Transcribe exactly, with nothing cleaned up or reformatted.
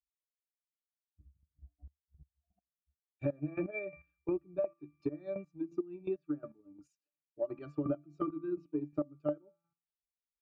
Hey, hey, hey! Welcome back to Dan's Miscellaneous Ramblings. Want to guess what episode it is based on the title?